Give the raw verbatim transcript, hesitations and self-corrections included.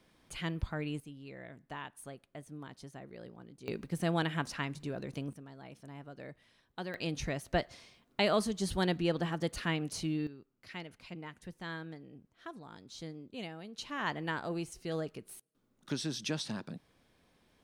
ten parties a year, that's like as much as I really want to do, because I want to have time to do other things in my life, and I have other other interests. But I also just want to be able to have the time to kind of connect with them and have lunch and, you know, and chat, and not always feel like it's... Because this just happened.